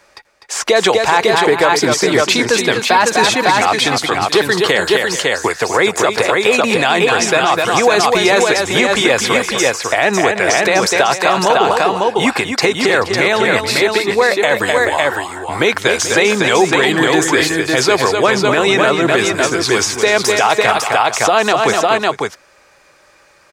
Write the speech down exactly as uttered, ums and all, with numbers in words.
Schedule package pickups and see your cheapest and fastest shipping options from different carriers with rates up to eighty-nine percent off U S P S and U P S rates. And with the Stamps dot com mobile, you can take care of mailing and shipping wherever you are. Make the same no-brainer decision as over one million other businesses with Stamps dot com. Sign up with